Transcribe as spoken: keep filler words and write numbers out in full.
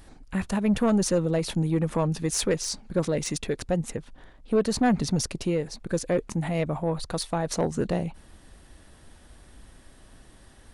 After having torn the silver lace from the uniforms of his Swiss, because lace is too expensive, he would dismount his musketeers, because oats and hay of a horse cost five sols a day.